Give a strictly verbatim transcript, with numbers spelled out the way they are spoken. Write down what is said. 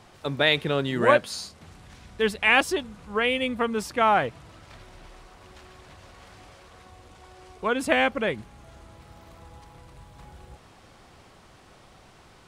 I'm banking on you, what? Reps. There's acid raining from the sky. What is happening?